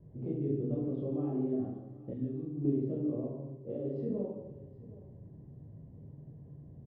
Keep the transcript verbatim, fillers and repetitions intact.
ka jirta dalka Soomaaliya lagu guuleysan karo sidoo